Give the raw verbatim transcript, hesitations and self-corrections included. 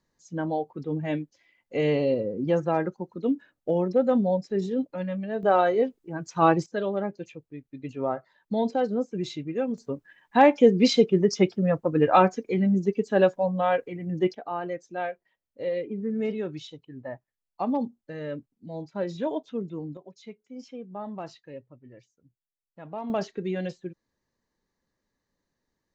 sinema okudum hem e, yazarlık okudum. Orada da montajın önemine dair yani tarihsel olarak da çok büyük bir gücü var. Montaj nasıl bir şey biliyor musun? Herkes bir şekilde çekim yapabilir. Artık elimizdeki telefonlar, elimizdeki aletler e, izin veriyor bir şekilde. Ama e, montajcı oturduğunda o çektiğin şeyi bambaşka yapabilirsin. Ya bambaşka bir yöne sür